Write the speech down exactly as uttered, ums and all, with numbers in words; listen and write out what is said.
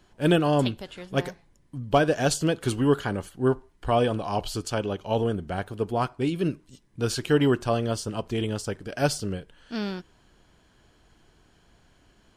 And then um, take pictures like there. By the estimate, because we were kind of we we're probably on the opposite side, like all the way in the back of the block. They even the security were telling us and updating us like the estimate. Mm.